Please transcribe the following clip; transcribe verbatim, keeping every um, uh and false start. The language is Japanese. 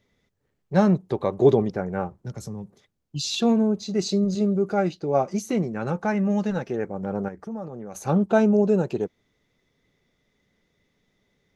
なんとかごどみたいな、なんかその、一生のうちで信心深い人は、伊勢にななかい詣でなければならない、熊野にはさんかい詣でなければ